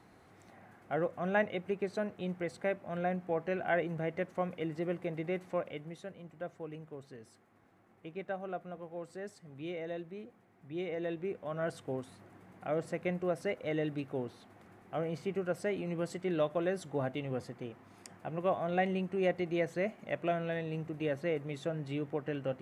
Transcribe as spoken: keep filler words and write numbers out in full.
আৰু online application in prescribe online portal R invited from eligible candidate for admission in to the following কোৰ্চেছ এইকেইটা হ'ল আপোনালোকৰ কোৰ্চেছ B A L L B B A L L B honours course আৰু ছেকেণ্ডটো আছে এল L B course আৰু institute আছে university law college Guwahati university আপোনালোকৰ online লিংকটো ইয়াতে দি আছে এপ্লাই অনলাইন লিংকটো দি আছে এডমিশ্যন জিঅ' পৰ্টেল ডট